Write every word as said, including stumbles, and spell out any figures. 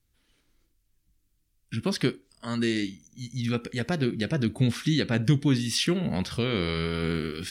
Je pense que un des, il n'y a pas de, il n'y a pas de conflit, il n'y a pas d'opposition entre euh,